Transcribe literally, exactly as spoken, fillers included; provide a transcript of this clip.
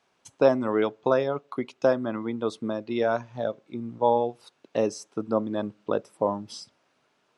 Since then, RealPlayer, QuickTime and Windows Media have evolved as the dominant platforms.